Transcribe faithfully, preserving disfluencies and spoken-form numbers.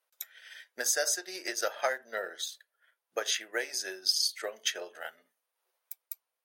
Necessity is a hard nurse, but she raises strong children.